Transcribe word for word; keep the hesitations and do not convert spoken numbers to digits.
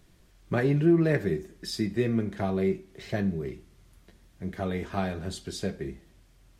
Mae unrhyw lefydd sydd ddim yn cael ei llenwi yn cael ei hail-hysbysebu.